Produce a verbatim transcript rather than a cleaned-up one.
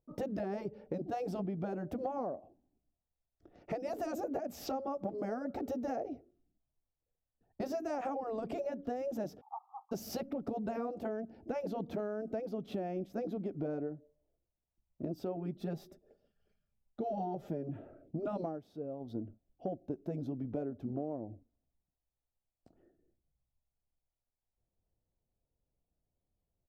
today and things will be better tomorrow. And doesn't that sum up America today? Isn't that how we're looking at things? As the cyclical downturn, things will turn, things will change, things will get better. And so we just go off and numb ourselves and hope that things will be better tomorrow.